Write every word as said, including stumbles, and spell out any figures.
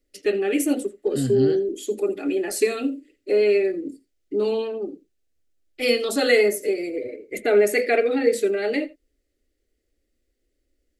externalizan su, su, uh-huh. su contaminación, eh, no, eh, no se les eh, establece cargos adicionales